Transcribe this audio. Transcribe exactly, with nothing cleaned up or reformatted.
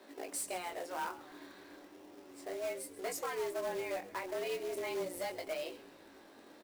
like scanned as well. So here's, this one is the one here, I believe his name is Zebedee.